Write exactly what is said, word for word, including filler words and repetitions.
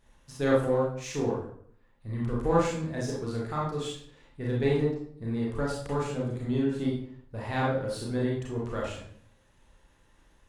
is therefore sure, and in proportion as it was accomplished, it abated in the oppressed portion of the community the habit of submitting to oppression.